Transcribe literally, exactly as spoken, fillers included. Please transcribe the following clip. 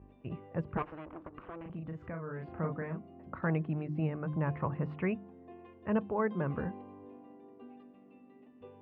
as president of the Carnegie Discoverers Program at Carnegie Museum of Natural History, and a board member